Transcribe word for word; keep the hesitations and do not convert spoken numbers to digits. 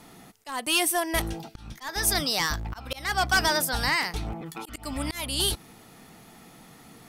கதைய சொன்ன. கதை சொன்னியா? அப்படி என்ன பாப்பா கதை சொன்ன? இதுக்கு முன்னாடி